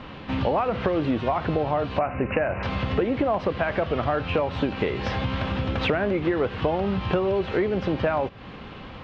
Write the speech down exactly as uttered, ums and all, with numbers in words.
A lot of pros use lockable hard plastic chests, but you can also pack up in a hard shell suitcase. Surround your gear with foam, pillows, or even some towels.